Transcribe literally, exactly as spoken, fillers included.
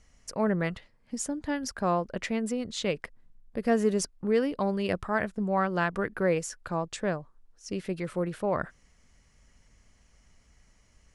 This ornament is sometimes called a transient shake because it is really only a part of the more elaborate grace called trill. See figure forty-four.